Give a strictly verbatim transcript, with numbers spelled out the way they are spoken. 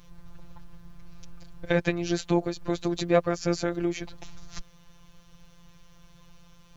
Это не жестокость, просто у тебя процессор глючит.